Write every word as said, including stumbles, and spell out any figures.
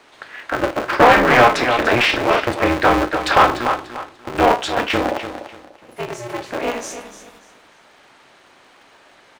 And that the primary articulation work is being done with the tongue, not the jaw. Things in which there is